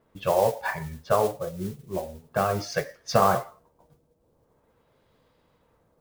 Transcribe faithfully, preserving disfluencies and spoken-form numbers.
咗坪洲永隆街食齋